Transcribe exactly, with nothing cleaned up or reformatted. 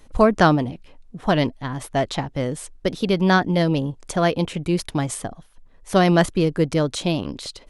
Poor Dominic. What an ass that chap is. But he did not know me till I introduced myself, so I must be a good deal changed.